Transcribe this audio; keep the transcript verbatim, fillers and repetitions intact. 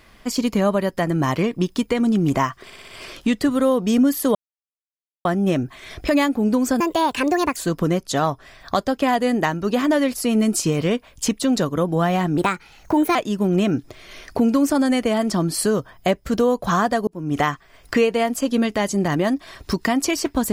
사실이 되어버렸다는 말을 믿기 때문입니다. 유튜브로 미무스 원님, 평양 공동선언 때 감동의 박수 보냈죠. 어떻게 하든 남북이 하나 될 수 있는 지혜를 집중적으로 모아야 합니다. 공사이공님, 공동선언에 대한 점수 F도 과하다고 봅니다. 그에 대한 책임을 따진다면 북한 칠십 퍼센트